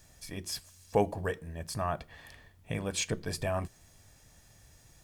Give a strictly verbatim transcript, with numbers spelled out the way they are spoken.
It's folk written. It's not, hey, let's strip this down